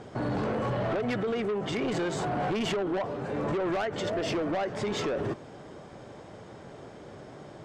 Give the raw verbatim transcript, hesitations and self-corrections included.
When you believe in Jesus, He's your, your righteousness, your white t-shirt.